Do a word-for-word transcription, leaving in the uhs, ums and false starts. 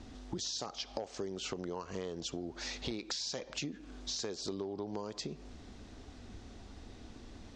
with such offerings from your hands will he accept you, says the Lord Almighty.